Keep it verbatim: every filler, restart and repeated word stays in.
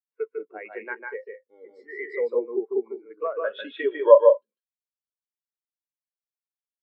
football page, and that's it. It's, it's on all four corners of the globe. Actually, feel rock rock.